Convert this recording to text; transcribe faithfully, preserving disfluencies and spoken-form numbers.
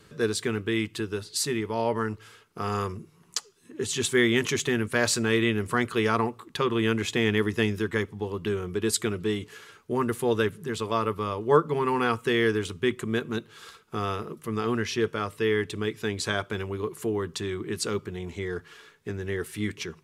that it's going to be to the city of Auburn. Um, it's just very interesting and fascinating, and frankly, I don't totally understand everything that they're capable of doing, but it's going to be wonderful. They've, there's a lot of uh, work going on out there. There's a big commitment uh, from the ownership out there to make things happen, and we look forward to its opening here in the near future.